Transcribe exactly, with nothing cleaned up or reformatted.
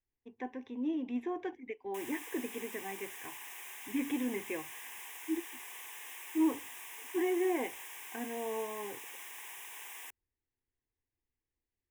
行った時に、リゾート地でこう安くできるじゃないですか。できるんですよ。でそう、それで、あの